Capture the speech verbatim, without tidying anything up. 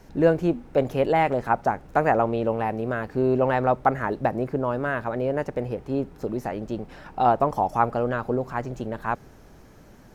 เรื่องที่เป็นเคสแรกเลยครับจากตั้งแต่เรามีโรงแรมนี้มาคือโรงแรมเราปัญหาแบบนี้คือน้อยมากครับอันนี้น่าจะเป็นเหตุที่สุดวิสัยจริงๆต้องขอความกรุณาคุณลูกค้าจริงๆนะครับ